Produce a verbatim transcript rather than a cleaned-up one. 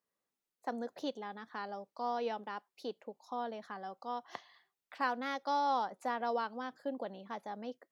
สำนึกผิดแล้วนะคะ แล้วก็ยอมรับผิดทุกข้อเลยค่ะ แล้วก็คราวหน้าก็จะระวังมากขึ้นกว่านี้ค่ะ จะไม่